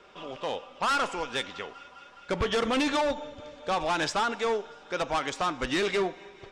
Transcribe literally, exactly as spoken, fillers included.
تو فارس او ځای کې جو که په جرمني کې وو که افغانستان کې وو که د پاکستان په جیل کې وو